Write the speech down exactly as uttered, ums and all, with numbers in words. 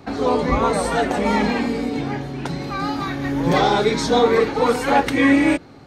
Як чоловік постаті.